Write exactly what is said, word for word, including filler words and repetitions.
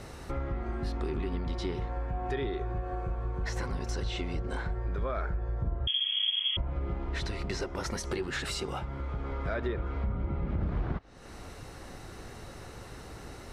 С появлением детей. Три. Становится очевидно. Два. Что их безопасность превыше всего. Один.